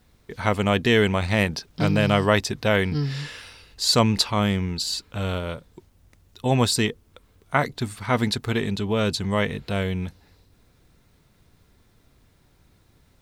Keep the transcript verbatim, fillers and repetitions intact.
have an idea in my head and mm-hmm. then I write it down. Mm-hmm. Sometimes uh, almost the act of having to put it into words and write it down